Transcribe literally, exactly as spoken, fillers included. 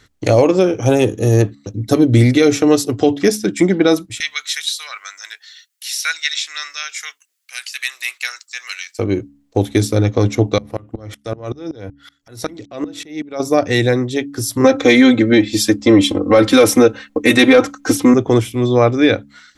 Ya orada hani e, tabii bilgi aşaması podcast da çünkü biraz bir şey bakış açısı var bende. Hani kişisel gelişimden daha çok belki de benim denk geldiklerim öyle. Tabii podcast'la alakalı çok daha farklı başlıklar vardı da hani sanki ana şeyi biraz daha eğlence kısmına kayıyor gibi hissettiğim için. Belki de aslında o edebiyat kısmında konuştuğumuz vardı ya.